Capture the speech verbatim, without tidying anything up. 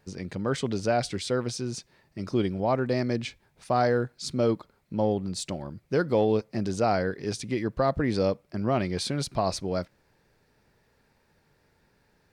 in commercial disaster services, including water damage, fire, smoke, mold, and storm. Their goal and desire is to get your properties up and running as soon as possible after